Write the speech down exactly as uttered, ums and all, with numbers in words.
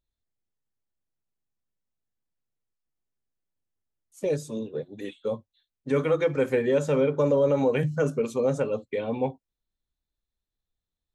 Jesús bendito. Yo creo que preferiría saber cuándo van a morir las personas a las que amo.